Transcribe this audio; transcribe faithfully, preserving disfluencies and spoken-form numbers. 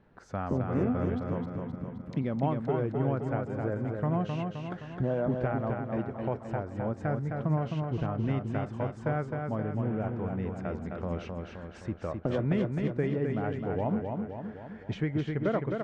számokat. Igen, van föl egy nyolcszázezer mikronos, utána egy hatszáz-nyolcszáz mikronos, utána négyszáz-hatszáz, majd egy nullától négyszáz mikronos szita. És a négy szita így egymásból van, és végül is berakod